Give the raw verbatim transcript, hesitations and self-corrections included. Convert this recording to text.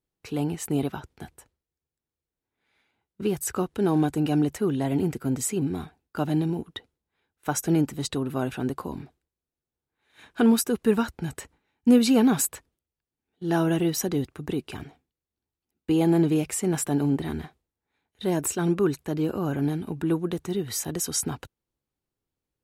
klängs ner i vattnet. Vetskapen om att den gamle tullaren inte kunde simma gav henne mod, fast hon inte förstod varifrån det kom. Han måste upp ur vattnet, nu genast. Laura rusade ut på bryggan. Benen vek sig nästan under henne. Rädslan bultade i öronen och blodet rusade så snabbt.